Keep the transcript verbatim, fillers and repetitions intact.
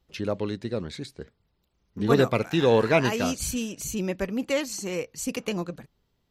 Si la política no existe. Digo, bueno, de partido orgánica. Ahí, si, si me permites, eh, sí que tengo que